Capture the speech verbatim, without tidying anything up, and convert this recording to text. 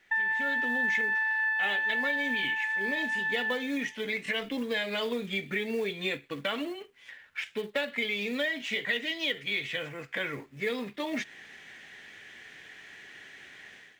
Все это, в общем, нормальная вещь. Понимаете, я боюсь, что литературной аналогии прямой нет потому, что так или иначе... Хотя нет, я сейчас расскажу. Дело в том, что...